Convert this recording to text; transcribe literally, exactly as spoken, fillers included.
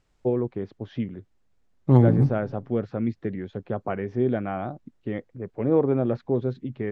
todo lo que es posible, gracias Mm, a esa fuerza misteriosa que aparece de la nada, que le pone orden a las cosas y que